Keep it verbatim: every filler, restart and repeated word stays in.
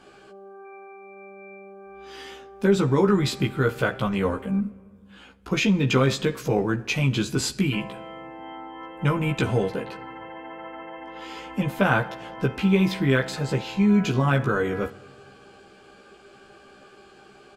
There's a rotary speaker effect on the organ. Pushing the joystick forward changes the speed. No need to hold it. In fact, the P A three X has a huge library of